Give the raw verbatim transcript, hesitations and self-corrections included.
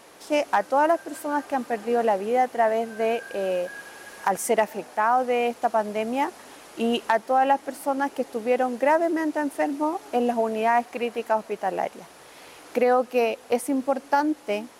A todas las personas que han perdido la vida a través de, eh, al ser afectados de esta pandemia, y a todas las personas que estuvieron gravemente enfermos en las unidades críticas hospitalarias. Creo que es importante